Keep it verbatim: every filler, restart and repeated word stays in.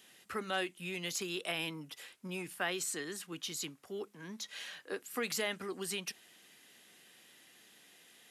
promote unity and new faces, which is important. Uh, for example, it was interesting.